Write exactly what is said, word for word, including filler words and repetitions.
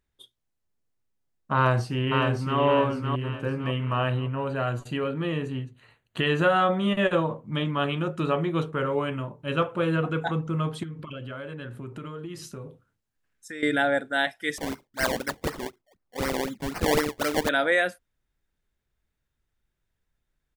Así es, no, no, entonces me imagino, o sea, si vos me decís que esa da miedo, me imagino tus amigos, pero bueno, esa puede ser de pronto una opción para ya ver en el futuro, listo. Sí, la verdad es que sí, la verdad es que sí. Eh, entonces, espero que te la veas.